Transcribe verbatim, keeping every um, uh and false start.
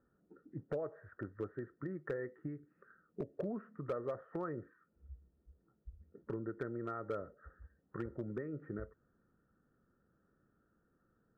hipóteses que você explica é que o custo das ações para um determinada, para o incumbente, né,